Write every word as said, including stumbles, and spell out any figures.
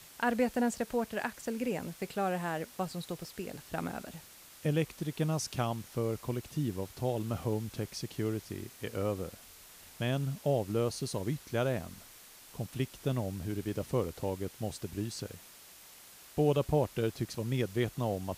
Arbetarnas reporter Axel Gren förklarar här vad som står på spel framöver. Elektrikernas kamp för kollektivavtal med Home Tech Security är över, men avlöses av ytterligare en. Konflikten om huruvida företaget måste bry sig. Båda parter tycks vara medvetna om att